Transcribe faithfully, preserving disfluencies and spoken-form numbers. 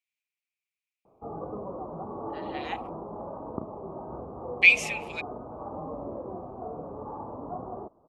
Uhum. Pensilvânia.